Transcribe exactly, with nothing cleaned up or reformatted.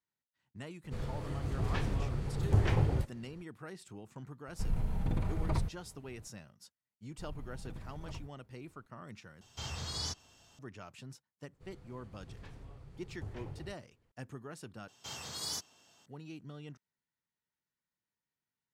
Now you can call them on your auto insurance too with the Name Your Price tool from Progressive. It works just the way it sounds. You tell Progressive how much you want to pay for car insurance, coverage options that fit your budget. Get your quote today at progressive dot com. twenty-eight million